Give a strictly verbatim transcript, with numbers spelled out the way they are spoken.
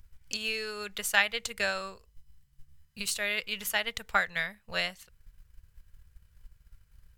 you decided to go, you started, you decided to partner with